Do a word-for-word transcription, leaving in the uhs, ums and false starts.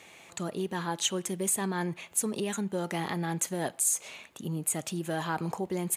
Doktor Eberhard Schulte-Wissermann zum Ehrenbürger ernannt wird. Die Initiative haben Koblenz